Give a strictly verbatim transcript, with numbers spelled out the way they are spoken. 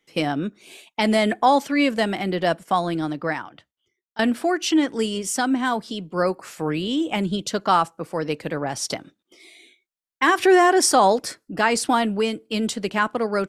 him, and then all three of them ended up falling on the ground. Unfortunately, somehow he broke free and he took off before they could arrest him. After that assault, Guy Swan went into the Capitol